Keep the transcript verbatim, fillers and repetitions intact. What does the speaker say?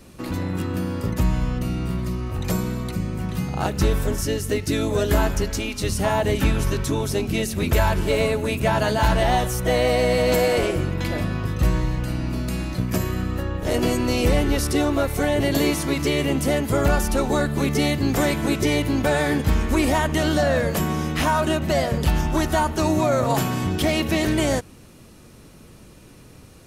Our differences, they do a lot to teach us how to use the tools and gifts we got here. We got a lot at stake, and in the end you're still my friend. At least we did intend for us to work. We didn't break, we didn't burn. We had to learn how to bend without the world caving in.